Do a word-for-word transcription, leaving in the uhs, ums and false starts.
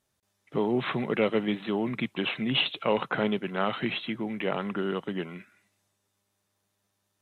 Berufung oder Revision gibt es nicht, auch keine Benachrichtigung der Angehörigen.